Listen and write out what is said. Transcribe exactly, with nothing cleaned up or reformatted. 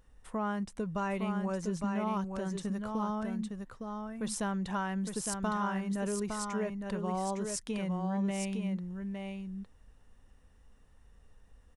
Front the biting Front was the as naught unto the clawing, the clawing. For sometimes For the sometimes spine, the utterly spine, stripped utterly of all stripped the skin, all remained. The skin remained.